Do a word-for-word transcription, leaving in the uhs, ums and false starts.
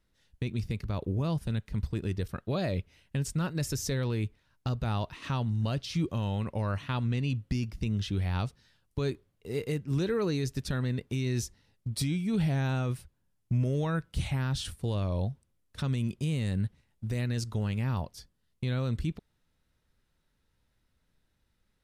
make me think about wealth in a completely different way. And it's not necessarily about how much you own or how many big things you have, but it, it literally is determined is, do you have more cash flow coming in than is going out? You know, and people